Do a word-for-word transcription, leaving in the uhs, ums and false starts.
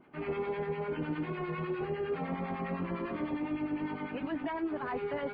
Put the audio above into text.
It was then that I first